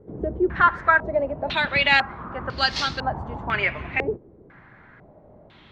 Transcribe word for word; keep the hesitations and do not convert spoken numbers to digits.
So a few pop squats are going to get the heart rate up, get the blood pumping. Let's do twenty of them, okay?